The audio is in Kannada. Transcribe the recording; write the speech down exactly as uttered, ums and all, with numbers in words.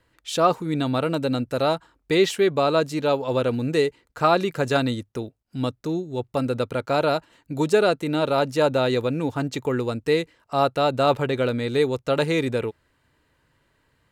ಶಾಹುವಿನ ಮರಣದ ನಂತರ, ಪೇಶ್ವೆ ಬಾಲಾಜಿರಾವ್ ಅವರ ಮುಂದೆ ಖಾಲಿ ಖಜಾನೆಯಿತ್ತು ಮತ್ತು ಒಪ್ಪಂದದ ಪ್ರಕಾರ, ಗುಜರಾತಿನ ರಾಜ್ಯಾದಾಯವನ್ನು ಹಂಚಿಕೊಳ್ಳುವಂತೆ ಆತ ದಾಭಡೆಗಳ ಮೇಲೆ ಒತ್ತಡ ಹೇರಿದರು.